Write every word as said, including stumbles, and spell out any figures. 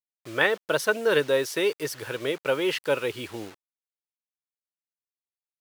मैं प्रसन्न हृदय से इस घर में प्रवेश कर रही हूँ।